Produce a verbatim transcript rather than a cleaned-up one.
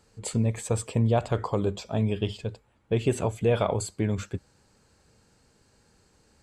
Zunächst das Kenyatta College eingerichtet, welches auf Lehrerausbildung spezialisiert war.